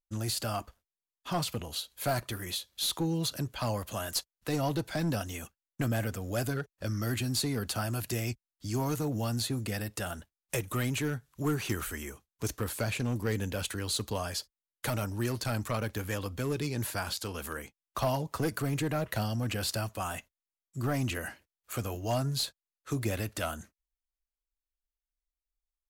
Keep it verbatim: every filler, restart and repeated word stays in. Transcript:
stop. Hospitals, factories, schools, and power plants, they all depend on you. No matter the weather, emergency, or time of day, you're the ones who get it done. At Grainger, we're here for you with professional-grade industrial supplies. Count on real-time product availability and fast delivery. Call, click Grainger dot com, or just stop by. Grainger, for the ones who get it done.